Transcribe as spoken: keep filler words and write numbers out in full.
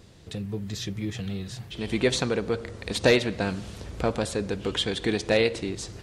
And book distribution is. And if you give somebody a book, it stays with them. Prabhupada said that books are as good as deities.